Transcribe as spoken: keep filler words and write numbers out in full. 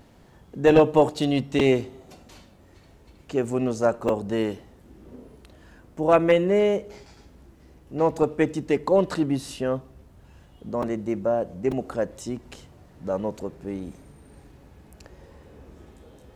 de l'opportunité que vous nous accordez pour amener notre petite contribution dans les débats démocratiques dans notre pays.